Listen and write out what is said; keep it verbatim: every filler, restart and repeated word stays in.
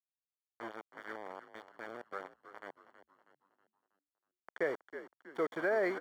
Okay, so today